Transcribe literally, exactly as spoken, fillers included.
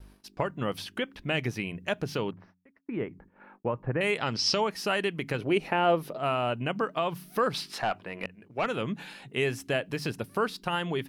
partner of Script Magazine, episode sixty-eight. Well, today I'm so excited because we have a number of firsts happening. And one of them is that this is the first time we've